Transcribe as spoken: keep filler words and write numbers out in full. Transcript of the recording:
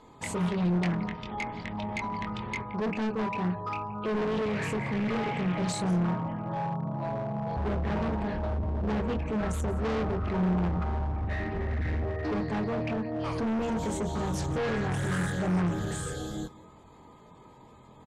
sufriendo. Gota a gota, el héroe se convierte en persona. Gota a gota, la víctima se vuelve criminal. Gota a gota, tu mente se transforma en los demás.